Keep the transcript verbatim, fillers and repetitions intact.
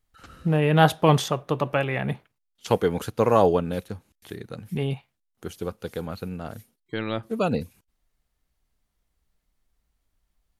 Ne ei enää sponssaa tuota peliä. Niin... Sopimukset on rauenneet jo siitä, niin, niin pystyvät tekemään sen näin. Kyllä. Hyvä niin.